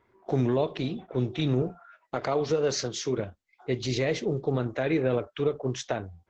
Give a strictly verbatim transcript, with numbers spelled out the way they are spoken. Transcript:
Col·loqui continu a causa de censura i exigeix un comentari de lectura constant.